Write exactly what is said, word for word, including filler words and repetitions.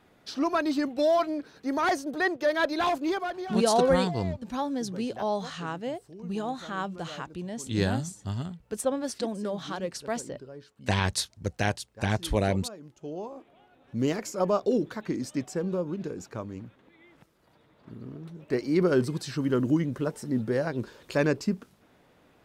schlummern nicht im Boden. Die meisten Blindgänger, die laufen hier bei mir. What's we already, the problem? The problem is we all have it. We all have the happiness yeah, in us. Uh-huh. But some of us don't know how to express it. That's, but that's, that's what I'm... Merkst aber, oh, Kacke, ist Dezember, Winter is coming. Der Eberl sucht sich schon wieder einen ruhigen Platz in den Bergen. Kleiner Tipp,